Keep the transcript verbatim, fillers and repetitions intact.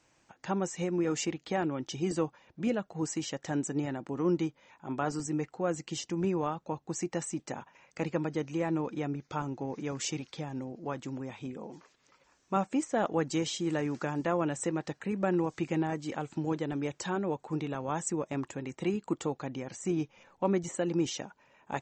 kama sehemu ya ushirikiano wa nchi hizo bila kuhusisha Tanzania na Burundi ambazo zimekuwa zikishutumiwa kwa kusitasita katika majadiliano ya mipango ya ushirikiano wa jumuiya hiyo. Maafisa wa jeshi la Uganda wanasema takriban wapiganaji elfu moja na mia tano wa kundi la waasi wa M ishirini na tatu kutoka D R C wamejisalimisha,